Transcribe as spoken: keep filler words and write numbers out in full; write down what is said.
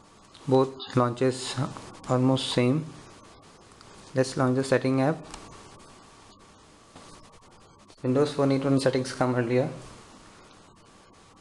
both launches almost same. Let's launch the setting app. Windows Phone eight one settings come earlier.